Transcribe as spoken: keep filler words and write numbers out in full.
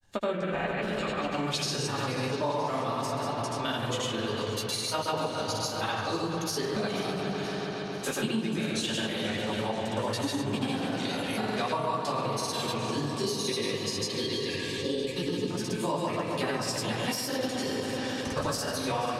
På ett sätt jag